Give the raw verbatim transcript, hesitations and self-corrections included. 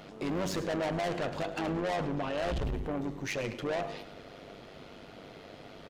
Et non, c'est pas normal qu'après un mois de mariage, j'ai pas envie de coucher avec toi.